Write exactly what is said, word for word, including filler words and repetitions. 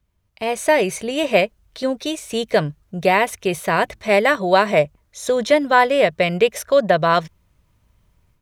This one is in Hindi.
ऐसा इसलिए है क्योंकि सीकम, गैस के साथ फैला हुआ है, सूजन वाले अपेंडिक्स को दबाव